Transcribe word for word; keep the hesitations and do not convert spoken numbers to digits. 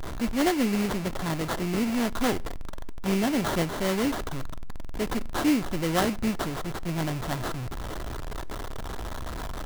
If one of the leaves of the cottage removes your coat, and another sheds their waistcoat, they pick shoes for the wide breeches which they had unfastened.